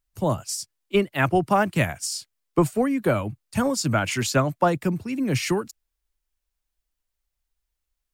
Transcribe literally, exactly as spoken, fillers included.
Plus, in Apple Podcasts. Before you go, tell us about yourself by completing a short